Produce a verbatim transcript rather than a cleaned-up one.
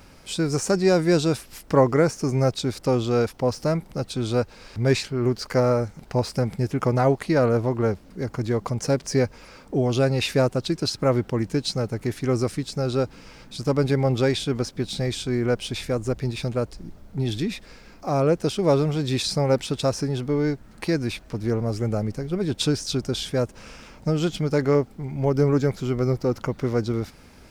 W zasadzie ja wierzę w progres, to znaczy w to, że w postęp, znaczy, że myśl ludzka, postęp nie tylko nauki, ale w ogóle jak chodzi o koncepcję, ułożenie świata, czyli też sprawy polityczne, takie filozoficzne, że, że to będzie mądrzejszy, bezpieczniejszy i lepszy świat za pięćdziesiąt lat niż dziś, ale też uważam, że dziś są lepsze czasy niż były kiedyś pod wieloma względami, także będzie czystszy też świat. No, życzmy tego młodym ludziom, którzy będą to odkopywać, żeby